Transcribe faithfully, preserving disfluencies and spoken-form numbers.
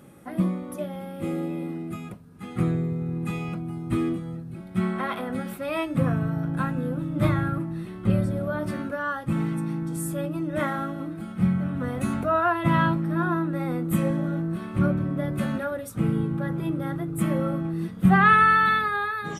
a day. I am a fangirl on you now, usually watching broadcasts, just hanging round. And when I'm bored I'll comment too, hoping that they'll notice me, but they never do. Fine.